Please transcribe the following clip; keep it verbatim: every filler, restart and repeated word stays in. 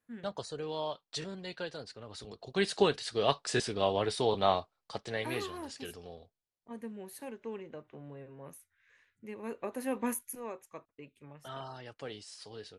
うん。なんかそれは自分で行かれたんですか？なんかすごい、国立公園ってすごいアクセスが悪そうな勝手なイメージなんでああ、すけれ確ども。あ、でもおっしゃる通りだと思います。で、わ、私はバスツアー使っていきました。ああ、やっぱりそうですよ